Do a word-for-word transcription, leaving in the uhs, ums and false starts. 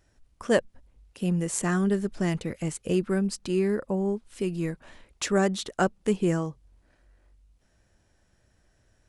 Clip came the sound of the planter as Abram's dear old figure trudged up the hill.